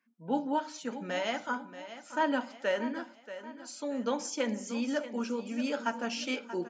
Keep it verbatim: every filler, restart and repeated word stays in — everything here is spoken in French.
Beauvoir-sur-Mer, Sallertaine sont d'anciennes îles aujourd'hui rattachées au